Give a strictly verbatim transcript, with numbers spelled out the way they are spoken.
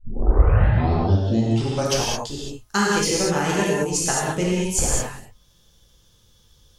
Tu baciocchi, anche se ormai i lavori stanno per iniziare.